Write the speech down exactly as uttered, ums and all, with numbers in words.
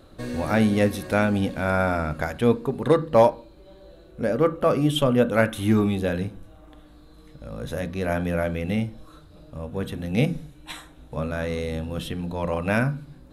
Wa ayyajtami'a, gak cukup rotok. Lek rotok iso lihat radio misalnya. Oh, saya kira rame-rame ini apa jenenge? Mulai musim corona